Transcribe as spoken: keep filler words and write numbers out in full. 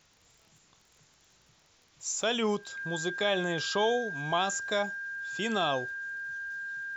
салют музыкальные шоу маска финал